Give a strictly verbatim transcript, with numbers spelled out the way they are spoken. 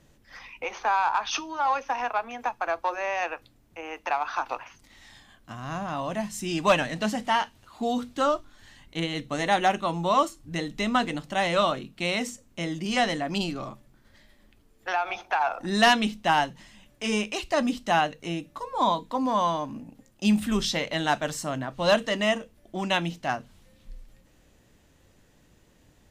esa ayuda o esas herramientas para poder eh, trabajarlas. Ah, ahora sí. Bueno, entonces está justo eh, el poder hablar con vos del tema que nos trae hoy, que es el Día del Amigo. La amistad. La amistad. Eh, esta amistad, eh, ¿cómo, ¿cómo influye en la persona poder tener una amistad?